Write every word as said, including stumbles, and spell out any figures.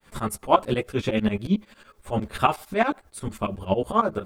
Transport elektrischer Energie vom Kraftwerk zum Verbraucher,